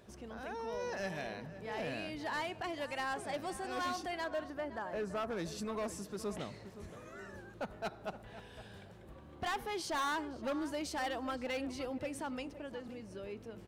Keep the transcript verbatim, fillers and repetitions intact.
Que não tem como. É, e aí, é. já, aí perde a graça. Aí você não, não é gente... um treinador de verdade. Exatamente, a gente não gosta dessas pessoas, não. Pra fechar, vamos deixar uma grande, um pensamento para dois mil e dezoito.